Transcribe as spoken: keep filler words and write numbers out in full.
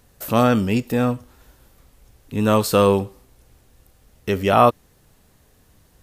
fun, meet them, you know. So if y'all